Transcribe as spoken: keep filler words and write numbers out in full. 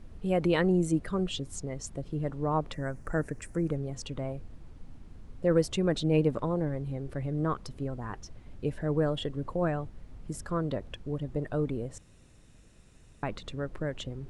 He had the uneasy consciousness that he had robbed her of perfect freedom yesterday. There was too much native honor in him for him not to feel that, if her will should recoil, his conduct would have been odious. Right to reproach him.